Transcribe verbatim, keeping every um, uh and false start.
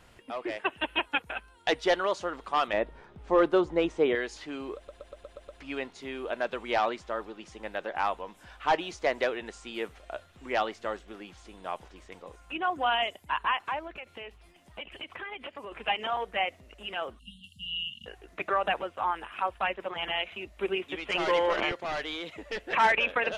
Okay. A general sort of comment for those naysayers who view into another reality star releasing another album. How do you stand out in a sea of uh, reality stars releasing novelty singles? You know what? I, I look at this, it's, it's kind of difficult because I know that, you know, the girl that was on Housewives of Atlanta, she released you a single. Party for your party. Party for the